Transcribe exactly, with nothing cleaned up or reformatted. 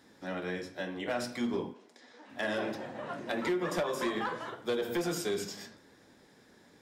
nowadays, and you ask Google, and, and Google tells you that a physicist